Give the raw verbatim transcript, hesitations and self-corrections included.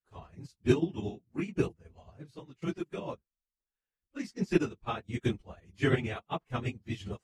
kinds build or rebuild their lives on the truth of God. Please consider the part you can play during our upcoming Vision of